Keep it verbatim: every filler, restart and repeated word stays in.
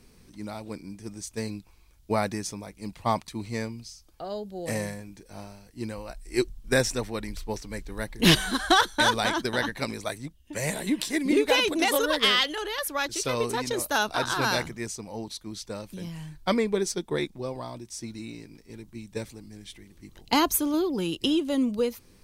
You know, I went into this thing where I did some like impromptu hymns. Oh boy! And uh, you know, it, that stuff wasn't even supposed to make the record. And like the record company was like, "You man, are you kidding me? You, you gotta put this on the record." I know that's right. You so, can't be touching you know, stuff. Uh-uh. I just went back and did some old school stuff. And, yeah. I mean, but it's a great, well-rounded C D, and it'll be definite ministry to people. Absolutely, yeah. Even with